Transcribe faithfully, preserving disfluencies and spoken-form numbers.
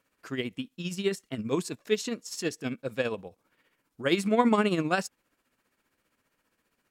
create the easiest and most efficient system available. Raise more money in less